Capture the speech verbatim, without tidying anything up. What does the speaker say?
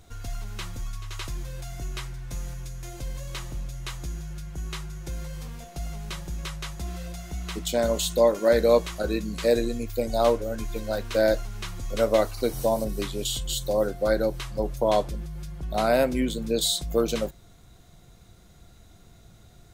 The channels start right up. I didn't edit anything out or anything like that. Whenever I clicked on them, they just started right up, no problem. Now, I am using this version of